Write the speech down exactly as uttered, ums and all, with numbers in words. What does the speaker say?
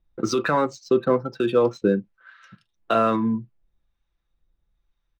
So kann man es so kann man's natürlich auch sehen. Ähm,